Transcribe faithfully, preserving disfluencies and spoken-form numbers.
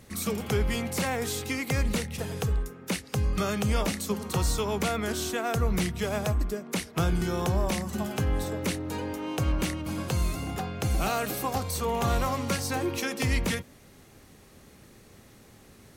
تو ببین تشکی گریه کرده، من یا تو تا صبح مشه رو میگرده، من یا تو. حرفاتو الان بزن که دیگه